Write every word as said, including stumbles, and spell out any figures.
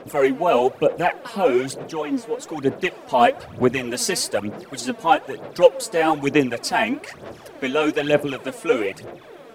very well, but that hose joins what's called a dip pipe within the system, which is a pipe that drops down within the tank below the level of the fluid.